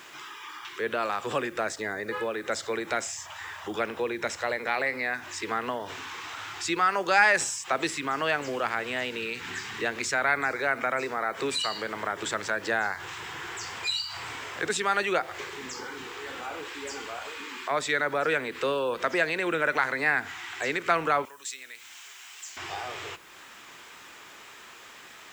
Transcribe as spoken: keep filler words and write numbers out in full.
Beda lah kualitasnya. Ini kualitas-kualitas, bukan kualitas kaleng-kaleng ya, Shimano. Shimano guys, tapi Shimano yang murahannya ini, yang kisaran harga antara lima ratus sampai enam ratusan saja. Itu Shimano juga. Oh, Sienna baru yang itu. Tapi yang ini udah gak ada klahernya. Nah, ini tahun berapa produksinya nih?